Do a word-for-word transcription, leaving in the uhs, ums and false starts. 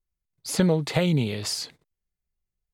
simultaneous